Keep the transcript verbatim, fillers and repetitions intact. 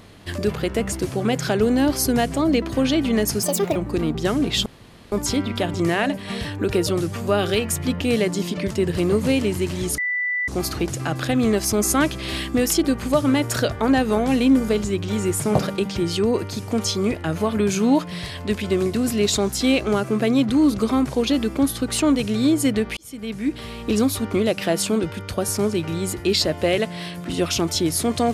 Deux prétextes pour mettre à l'honneur ce matin les projets d'une association que l'on connaît bien, les Chantiers du Cardinal. L'occasion de pouvoir réexpliquer la difficulté de rénover les églises construites après mille neuf cent cinq, mais aussi de pouvoir mettre en avant les nouvelles églises et centres ecclésiaux qui continuent à voir le jour. Depuis deux mille douze, les chantiers ont accompagné douze grands projets de construction d'églises et depuis ses débuts, ils ont soutenu la création de plus de trois cents églises et chapelles. Plusieurs chantiers sont en